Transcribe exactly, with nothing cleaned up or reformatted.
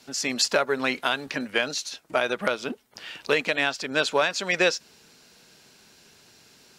seemed stubbornly unconvinced by the president. Lincoln asked him this, well, answer me this.